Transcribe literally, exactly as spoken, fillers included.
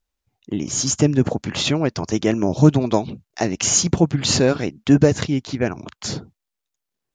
Les systèmes de propulsion étant également redondants, avec six propulseurs et deux batteries équivalentes.